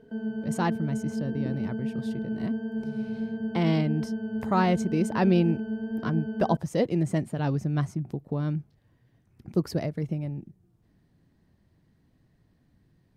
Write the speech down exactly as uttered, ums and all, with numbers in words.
aside from my sister, the only Aboriginal student there. And prior to this, I mean, I'm the opposite in the sense that I was a massive bookworm. Books were everything, and